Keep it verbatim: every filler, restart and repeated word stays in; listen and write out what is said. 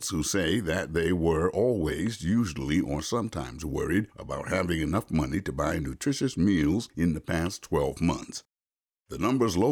who say that they were always, usually, or sometimes worried about having enough money to buy nutritious meals in the past twelve months. The numbers